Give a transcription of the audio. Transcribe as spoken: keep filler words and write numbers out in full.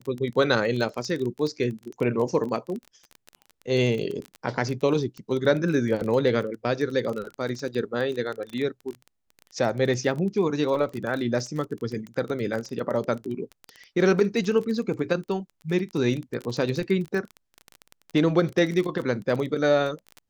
pues muy buena en la fase de grupos, que con el nuevo formato, eh, a casi todos los equipos grandes les ganó, le ganó al Bayern, le ganó al Paris Saint-Germain, le ganó al Liverpool. O sea, merecía mucho haber llegado a la final y lástima que pues el Inter de Milán se haya parado tan duro. Y realmente yo no pienso que fue tanto mérito de Inter. O sea, yo sé que Inter tiene un buen técnico que plantea muy bien la,